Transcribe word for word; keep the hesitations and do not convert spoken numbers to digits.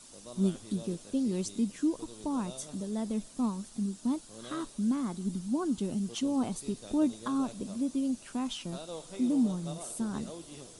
With eager fingers they drew apart the leather thongs and went half-mad with wonder and joy as they poured out the glittering treasure in the morning sun.